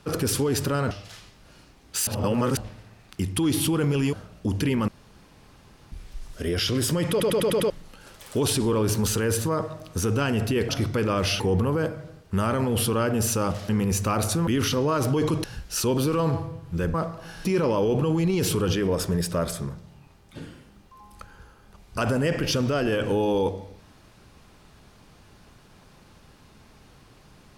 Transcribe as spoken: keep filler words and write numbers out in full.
svojih strana i tu iscure milijun u tri mandata. Riješili smo i to, to, to, to. Osigurali smo sredstva za daljnji tijek pedagoške obnove, naravno u suradnji sa ministarstvima. Bivša vlast bojkot s obzirom da je tirala obnovu i nije surađivala s ministarstvima. A da ne pričam dalje o